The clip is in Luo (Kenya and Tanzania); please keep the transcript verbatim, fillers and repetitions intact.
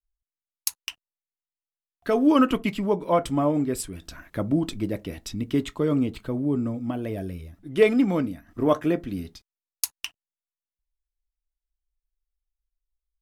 Kawuono to kik iwuog ot maonge sweta, kabut gi jaket, nikech koyo ng'ich kawuono maleya leya. Geng' pneumonia, rwak lep liet.